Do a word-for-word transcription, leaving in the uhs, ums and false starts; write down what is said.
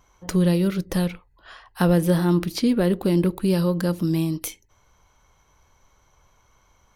Tuurayo orutaro abazahambuki barikwenda okwihaho gavumenti